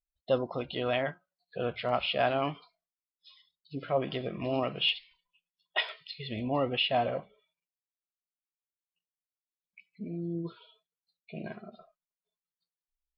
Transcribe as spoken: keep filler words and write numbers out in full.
double click your layer, go to drop shadow. You can probably give it more of a sh excuse me, more of a shadow. Ooh, can, uh,